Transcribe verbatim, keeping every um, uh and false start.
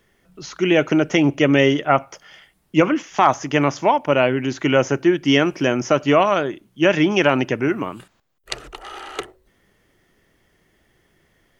skulle jag kunna tänka mig att jag vill fasiken ha svar på det här, hur det skulle ha sett ut egentligen. Så att jag, jag ringer Annika Burman.